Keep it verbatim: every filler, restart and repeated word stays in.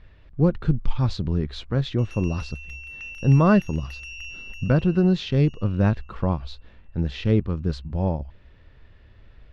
What could possibly express your philosophy and my philosophy better than the shape of that cross and the shape of this ball?